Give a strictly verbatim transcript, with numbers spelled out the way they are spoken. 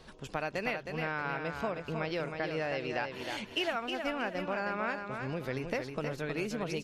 pues para tener, para tener una, una mejor, mejor y mayor, mayor calidad, calidad de vida. De vida. Y la vamos y a hacer una temporada, temporada más, pues muy felices, muy felices con nuestro queridísimo